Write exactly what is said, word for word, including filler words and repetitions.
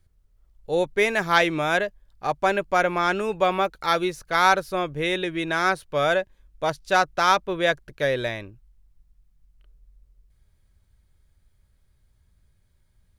Oppenheimer अपन परमाणु बमक आविष्कारसँ भेल विनाश पर पश्चाताप व्यक्त कयलनि।